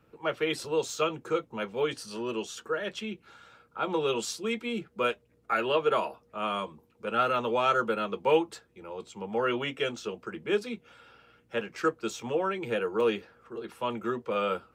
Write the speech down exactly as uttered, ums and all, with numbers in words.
My face is a little sun-cooked. My voice is a little scratchy. I'm a little sleepy, but I love it all. Um, been out on the water, been on the boat. You know, it's Memorial Weekend, so I'm pretty busy. Had a trip this morning. Had a really, really fun group of